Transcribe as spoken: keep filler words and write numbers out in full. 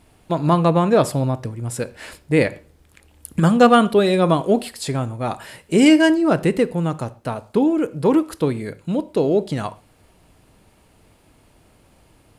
まあ、漫画版ではそうなっております。で、漫画版と映画版大きく違うのが、映画には出てこなかったドル、ドルクというもっと大きな